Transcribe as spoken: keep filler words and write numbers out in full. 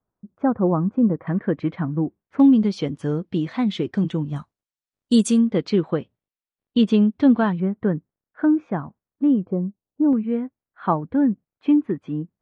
教头王进的坎坷职场路，聪明的选择比汗水更重要。易经的智慧。易经遁卦曰遁，亨小，利贞，又曰好遁，君子吉。